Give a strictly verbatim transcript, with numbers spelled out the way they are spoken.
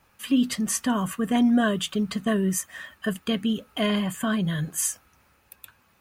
Fleet and staff were then merged into those of Debby Air Finance.